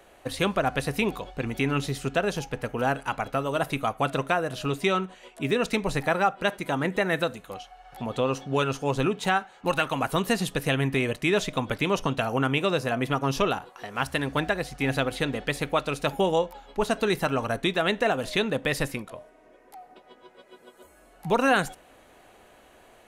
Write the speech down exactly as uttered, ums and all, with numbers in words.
versión para P S cinco, permitiéndonos disfrutar de su espectacular apartado gráfico a cuatro K de resolución y de unos tiempos de carga prácticamente anecdóticos. Como todos los buenos juegos de lucha, Mortal Kombat once es especialmente divertido si competimos contra algún amigo desde la misma consola. Además, ten en cuenta que si tienes la versión de P S cuatro de este juego, puedes actualizarlo gratuitamente a la versión de P S cinco. Borderlands